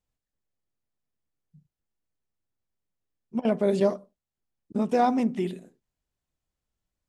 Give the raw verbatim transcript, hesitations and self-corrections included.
Bueno, pero yo no te voy a mentir.